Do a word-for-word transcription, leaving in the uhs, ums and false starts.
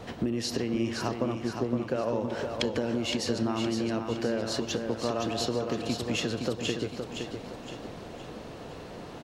ministryni a pana plukovníka o detailnější seznámení a poté asi předpokládám, že se budete chtít spíše zeptat před těch